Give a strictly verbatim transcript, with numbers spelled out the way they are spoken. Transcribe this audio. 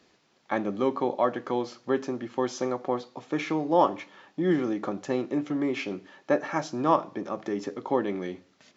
and the local articles written before Singapore's official launch usually contain information that has not been updated accordingly.